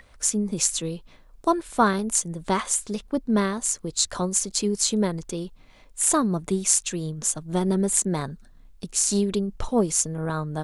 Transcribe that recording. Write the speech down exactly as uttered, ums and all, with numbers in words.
In history, one finds in the vast liquid mass which constitutes humanity some of these streams of venomous men, exuding poison around them.